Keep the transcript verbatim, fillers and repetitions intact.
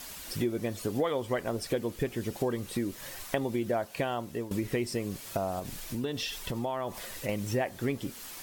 to do against the Royals. Right now, the scheduled pitchers, according to M L B dot com, they will be facing um, Lynch tomorrow and Zach Greinke